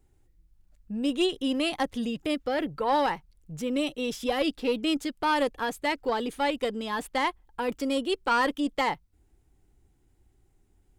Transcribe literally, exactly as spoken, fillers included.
मिगी इ'नें एथलीटें पर गौह् ऐ जि'नें एशियाई खेढें च भारत आस्तै क्वालीफाई करने आस्तै अड़चनें गी पार कीता ऐ।